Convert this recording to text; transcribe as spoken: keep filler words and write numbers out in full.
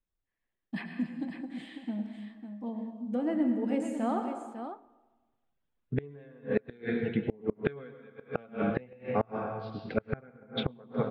응. 어, 너네는 뭐 했어? 우리는 애들 데리고 롯데월드 갔다 왔는데, 아, 진짜 사람 엄청 많더라.